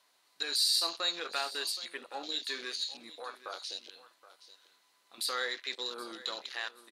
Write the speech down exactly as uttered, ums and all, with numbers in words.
There's something about this, you can only do this in the Orthodox engine. I'm sorry, people who don't have